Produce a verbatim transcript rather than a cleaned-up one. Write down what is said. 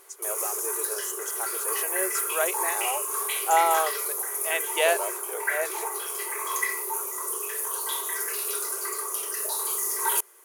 male-dominated as this conversation is right now, um, and yet, and